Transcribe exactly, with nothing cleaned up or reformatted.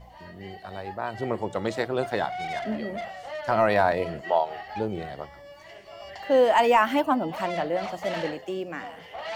มีอะไรบ้างซึ่งมันคงจะไม่ใช่เรื่องขยะเพียงอย่างเดียวทางอารยาเองมองเรื่องนี้ยังไงบ้างครับคืออารยาให้ความสำคัญกับเรื่อง sustainability มา